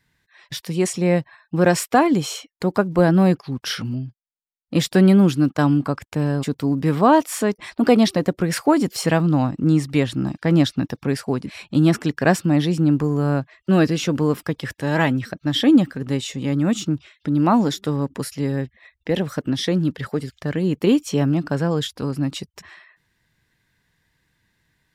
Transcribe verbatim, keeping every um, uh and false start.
что если вы расстались, то как бы оно и к лучшему. И что не нужно там как-то что-то убиваться. Ну, конечно, это происходит все равно, неизбежно. Конечно, это происходит. И несколько раз в моей жизни было... Ну, это еще было в каких-то ранних отношениях, когда еще я не очень понимала, что после первых отношений приходят вторые и третьи, а мне казалось, что, значит...